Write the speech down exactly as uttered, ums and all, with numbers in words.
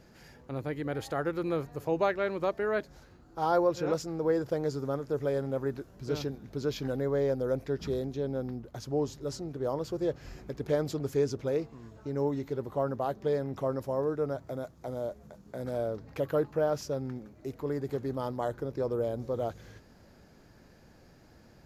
And I think he might have started in the, the full-back line. Would that be right? I will sure. Yeah. Listen, the way the thing is at the minute, they're playing in every position yeah. position anyway, and they're interchanging. And I suppose, listen, to be honest with you, it depends on the phase of play. Mm. You know, you could have a corner back playing corner forward and a and a and a, and a kick out press, and equally they could be man marking at the other end. But uh,